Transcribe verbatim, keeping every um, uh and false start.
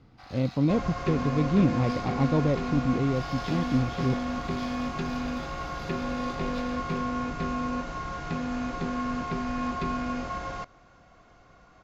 And from that perspective, again, like I, I go back to the A F C Championship.